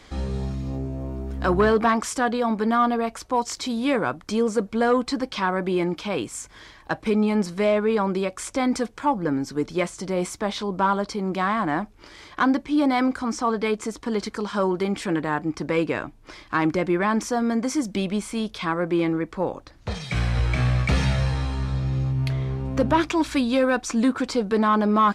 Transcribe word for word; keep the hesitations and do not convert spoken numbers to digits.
A World Bank study on banana exports to Europe deals a blow to the Caribbean case. Opinions vary on the extent of problems with yesterday's special ballot in Guyana, and the P N M consolidates its political hold in Trinidad and Tobago. I'm Debbie Ransom, and this is B B C Caribbean Report. The battle for Europe's lucrative banana market